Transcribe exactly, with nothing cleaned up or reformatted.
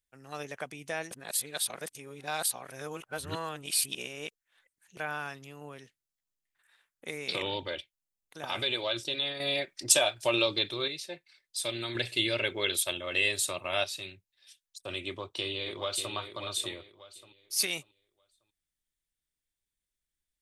no, de la capital, sì, la sorte la sorte del caso Nishi, Newell. Eh, Súper. Ah, claro, pero igual tiene, o sea, por lo que tú dices, son nombres que yo recuerdo, San Lorenzo, Racing, son equipos que igual son más conocidos. sí,